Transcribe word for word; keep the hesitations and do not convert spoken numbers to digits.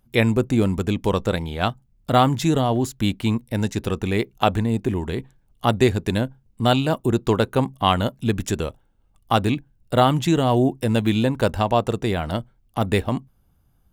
എൺപത്തിയൊൻപതിൽ പുറത്തിറങ്ങിയ റാംജി റാവു സ്പീക്കിംഗ് എന്ന ചിത്രത്തിലെ അഭിനയത്തിലൂടെ അദ്ദേഹത്തിന് നല്ല ഒരു തുടക്കം ആണ് ലഭിച്ചത്, അതിൽ റാംജി റാവു എന്ന വില്ലൻ കഥാപാത്രത്തെയാണ് അദ്ദേഹം